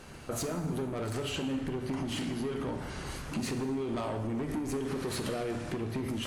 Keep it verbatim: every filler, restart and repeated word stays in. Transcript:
oziroma razvrščanje pirotehničnih izdelkov, ki se delijo na ognjemetne izdelke, to se pravi pirotehnična